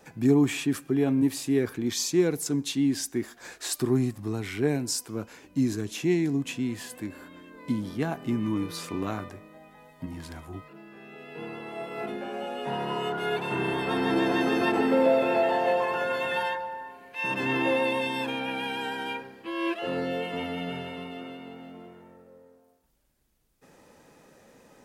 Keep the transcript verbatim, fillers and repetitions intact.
берущий в плен не всех, лишь сердцем чистых, струит блаженство из очей лучистых, и я иную слады не зову.